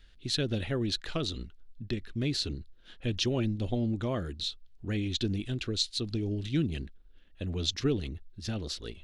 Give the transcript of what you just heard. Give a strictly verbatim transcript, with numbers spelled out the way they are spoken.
He said that Harry's cousin, Dick Mason, had joined the Home Guards, raised in the interests of the old Union, and was drilling zealously.